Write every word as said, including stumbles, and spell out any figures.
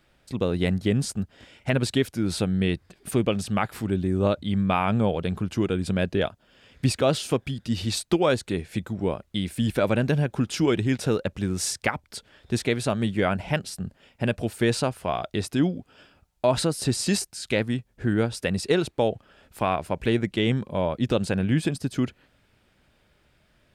Jan Jensen. Han har beskæftiget sig med fodboldens magtfulde ledere i mange år, den kultur, der ligesom er der. Vi skal også forbi de historiske figurer i FIFA, og hvordan den her kultur i det hele taget er blevet skabt. Det skal vi sammen med Jørgen Hansen. Han er professor fra S D U. Og så til sidst skal vi høre Stanis Elsborg fra, fra Play the Game og Idrættens Analyseinstitut.